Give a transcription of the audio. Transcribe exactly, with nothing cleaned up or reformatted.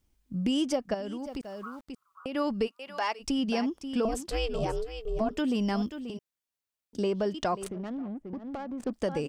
ಬೀಜಕ rupee aerobic bacterium ಕ್ಲೋಸ್ಟ್ರಿಡಿಯಂ ಬಾಟುಲಿನಂ label toxin ಅನ್ನು ಉತ್ಪಾದಿಸುತ್ತದೆ.